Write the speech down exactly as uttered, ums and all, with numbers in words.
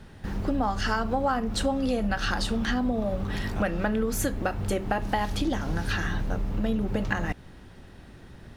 คุณหมอคะเมื่อวานช่วงเย็นนะคะช่วงห้าโมงเหมือนมันรู้สึกแบบเจ็บแป๊บๆที่หลังอะค่ะแบบไม่รู้เป็นอะไร